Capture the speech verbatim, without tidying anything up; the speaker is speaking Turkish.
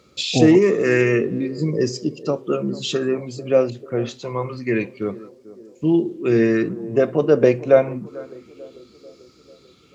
Şeyi e, bizim eski kitaplarımızı, şeylerimizi birazcık karıştırmamız gerekiyor. Su e, depoda beklen